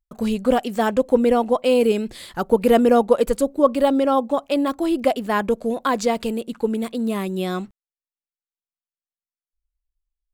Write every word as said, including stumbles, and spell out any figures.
kũhingũra ithandũkũ mĩrongo ĩrĩ, kuongerera mĩrongo ĩtatũ, kuongerera mĩrongo ĩna, kũhinga ithandũkũ, anja yake nĩ ikũmi na inyanya.